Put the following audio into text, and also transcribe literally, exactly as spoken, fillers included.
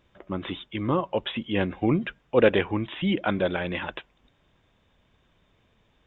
fragt man sich immer, ob sie ihren Hund oder der Hund sie an der Leine hat.